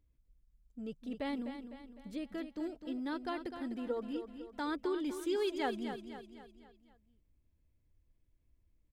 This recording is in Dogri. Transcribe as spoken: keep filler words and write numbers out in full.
निक्की भैनु, जेकर तूं इन्ना घट्ट खंदी रौह्गी तां तूं लिस्सी होई जाह्गी।